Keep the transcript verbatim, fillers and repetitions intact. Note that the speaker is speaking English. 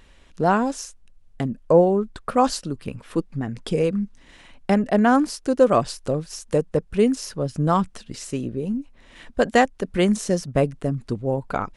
Last, an old, cross-looking footman came and announced to the Rostovs that the prince was not receiving, but that the princess begged them to walk up.